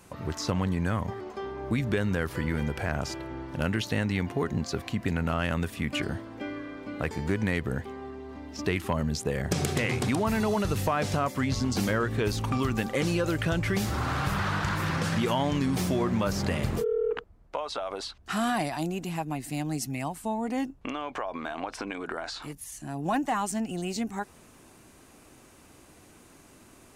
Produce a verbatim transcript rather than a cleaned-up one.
with someone you know. We've been there for you in the past and understand the importance of keeping an eye on the future. Like a good neighbor, State Farm is there. Hey, you want to know one of the five top reasons America is cooler than any other country? The all-new Ford Mustang. Post office. Hi, I need to have my family's mail forwarded. No problem, ma'am. What's the new address? It's uh, one thousand Elysian Park.